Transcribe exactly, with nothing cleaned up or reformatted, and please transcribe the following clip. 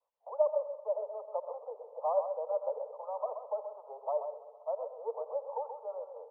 Budapest શહેરનો સમૃદ્ધ ઇતિહાસ તેના દરેક ખૂણામાં સ્પષ્ટ દેખાય છે અને એ મને ખુશ કરે છે.